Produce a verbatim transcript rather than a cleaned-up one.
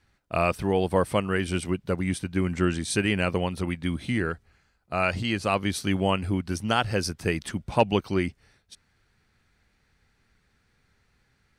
uh, through all of our fundraisers with, that we used to do in Jersey City and now the ones that we do here. Uh, he is obviously one who does not hesitate to publicly